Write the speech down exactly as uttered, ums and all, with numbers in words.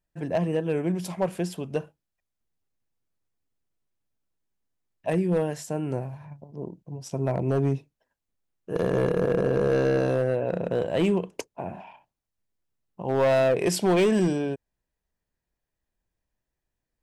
الاهلي ده اللي بيلبس احمر في اسود ده. ايوه استنى، اللهم صل على النبي. آه... ايوه. آه، هو اسمه ايه؟